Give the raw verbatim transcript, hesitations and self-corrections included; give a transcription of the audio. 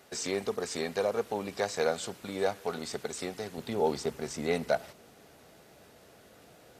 presidente o presidente de la República serán suplidas por el vicepresidente ejecutivo o vicepresidenta.